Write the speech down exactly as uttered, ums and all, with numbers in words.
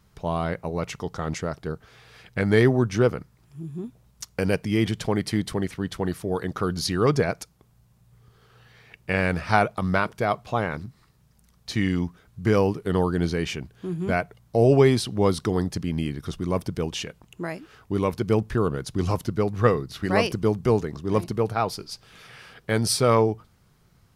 supply electrical contractor, and they were driven. Mm-hmm. And at the age of twenty-two, twenty-three, twenty-four, incurred zero debt and had a mapped out plan to build an organization mm-hmm. that always was going to be needed, because we love to build shit. Right. We love to build pyramids. We love to build roads. We right. love to build buildings. We right. love to build houses. And so